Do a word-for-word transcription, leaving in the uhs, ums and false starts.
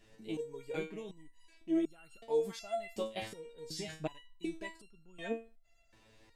in het milieu. Ik bedoel, nu, nu een jaartje overslaan, heeft dat echt een, een zichtbare impact op het milieu?